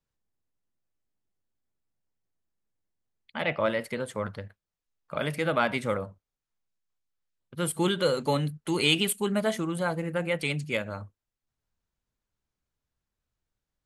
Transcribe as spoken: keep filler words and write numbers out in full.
अरे कॉलेज के तो छोड़ते, कॉलेज की तो बात ही छोड़ो। तो स्कूल तो कौन, तू एक ही स्कूल में था शुरू से आखिरी तक या चेंज किया था?